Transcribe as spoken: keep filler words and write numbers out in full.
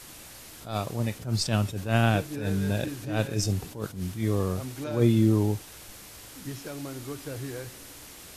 uh, when it comes down to that, then that, that is important. Your way you